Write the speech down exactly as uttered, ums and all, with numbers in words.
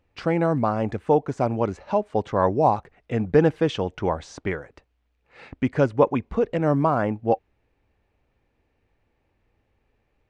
train our mind to focus on what is helpful to our walk and beneficial to our spirit. Because what we put in our mind will